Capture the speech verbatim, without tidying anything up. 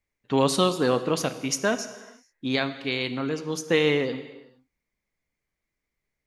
tuosos de otros artistas y aunque no les guste